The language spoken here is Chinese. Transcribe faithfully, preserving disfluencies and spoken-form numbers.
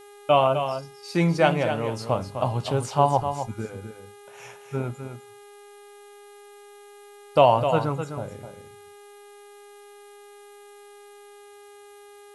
对啊，新疆羊肉串啊，我觉得超好吃的，真的真的。对啊，浙江菜。